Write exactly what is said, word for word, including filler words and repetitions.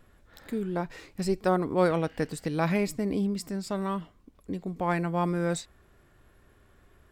Kyllä. Ja sitten on, voi olla tietysti läheisten ihmisten sana niin kuin painava myös.